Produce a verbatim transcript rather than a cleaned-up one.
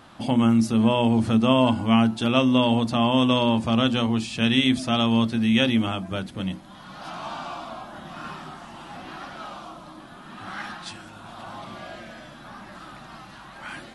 من سواه فداه و عجل الله تعالی فرجه الشریف صلوات دیگری محبت کنید.